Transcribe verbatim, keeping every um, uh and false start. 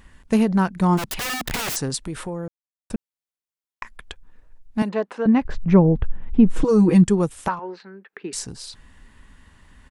They had not gone ten paces before the cracked, and at the next jolt he flew into a thousand pieces.